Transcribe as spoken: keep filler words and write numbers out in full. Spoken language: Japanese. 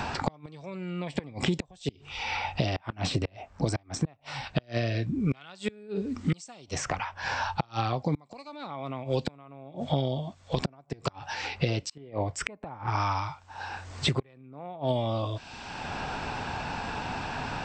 これは日本の人にも聞いてほしい、えー、話でございますね。えー、ななじゅうにさいですから、あこれ、これがまあ、あの大人の大人というか、えー、知恵をつけた熟練の